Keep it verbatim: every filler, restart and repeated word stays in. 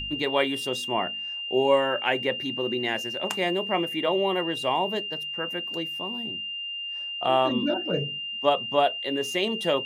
get why you're so smart. Or I get people to be nasty. I say, okay, no problem. If you don't want to resolve it, that's perfectly fine. Um, exactly. But but in the same token,